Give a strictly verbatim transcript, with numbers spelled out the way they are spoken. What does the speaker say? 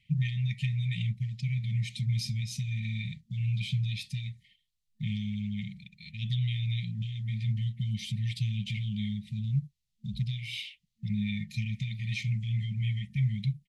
bir anda kendini imparatora dönüştürmesi vesaire. Onun dışında işte e, adam yani bayağı bildiğin büyük bir uyuşturucu taciri oluyor falan. O kadar hani karakter gelişimini ben görmeyi beklemiyordum.